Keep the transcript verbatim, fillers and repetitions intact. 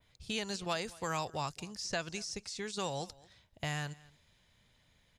He and his wife were out walking, seventy-six years old, and